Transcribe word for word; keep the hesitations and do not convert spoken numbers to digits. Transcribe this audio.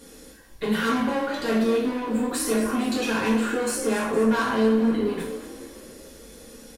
In Hamburg dagegen wuchs der politische Einfluss der Oberalten in den